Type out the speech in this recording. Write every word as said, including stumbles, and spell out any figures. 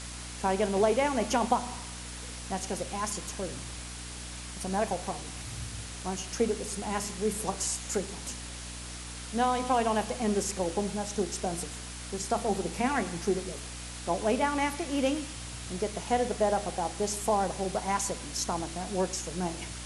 Try to get them to lay down, they jump up. That's because the acid's hurting. It's a medical problem. Why don't you treat it with some acid reflux treatment? No, you probably don't have to endoscope them. That's too expensive. There's stuff over the counter you can treat it with. Don't lay down after eating, and get the head of the bed up about this far to hold the acid in the stomach. That works for me.